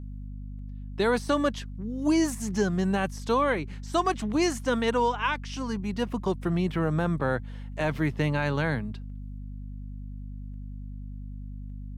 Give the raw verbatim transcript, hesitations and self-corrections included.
There is so much wisdom in that story. So much wisdom, it will actually be difficult for me to remember everything I learned.